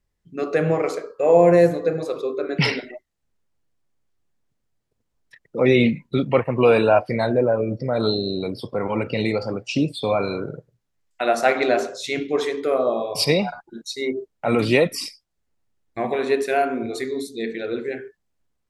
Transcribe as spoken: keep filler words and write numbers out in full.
No tenemos receptores, no tenemos absolutamente nada. Oye, y tú, por ejemplo, de la final de la última del, del Super Bowl, ¿a quién le ibas? ¿A los Chiefs o al...? A las Águilas, cien por ciento. ¿Sí? Sí. ¿A los Jets? No, con los Jets eran los Eagles de Filadelfia.